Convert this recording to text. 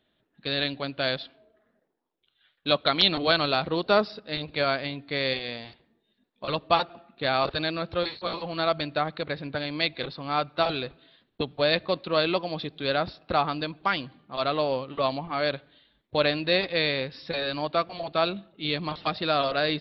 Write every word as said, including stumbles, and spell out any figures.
Hay que tener en cuenta eso. Los caminos, bueno, las rutas en que, en que o los paths que va a tener nuestro videojuego es una de las ventajas que presentan en Maker, son adaptables. Tú puedes construirlo como si estuvieras trabajando en Paint, ahora lo, lo vamos a ver. Por ende, eh, se denota como tal y es más fácil a la hora de